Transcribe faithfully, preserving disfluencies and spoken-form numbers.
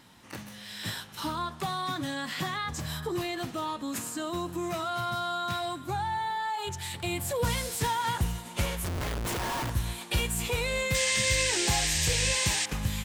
Pop on a hat with a bubble so bright. It's winter, it's winter, it's here.